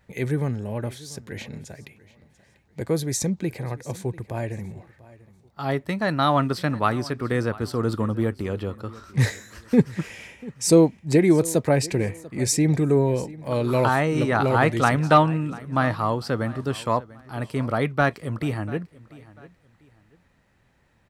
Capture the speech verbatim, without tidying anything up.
Everyone a lot of separation anxiety because we simply cannot afford to buy it anymore. I think I now understand why you said today's episode is going to be a tearjerker. So, J D, what's the price today? You seem to know a lot of I, yeah, lot I of climbed things. down my house, I went to the shop, and I came right back empty-handed.